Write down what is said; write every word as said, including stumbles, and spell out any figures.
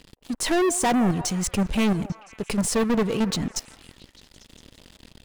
He turned suddenly to his companion, the conservative agent.